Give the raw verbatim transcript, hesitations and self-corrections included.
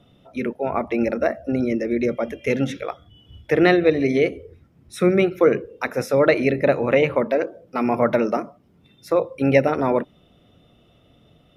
இருக்கும் அப்படிங்கிறத நீங்கள் இந்த வீடியோ பார்த்து தெரிஞ்சுக்கலாம். திருநெல்வேலியிலேயே ஸ்விம்மிங் பூல் அக்சஸோடு இருக்கிற ஒரே ஹோட்டல் நம்ம ஹோட்டல் தான். ஸோ இங்கே தான் நான் ஒரு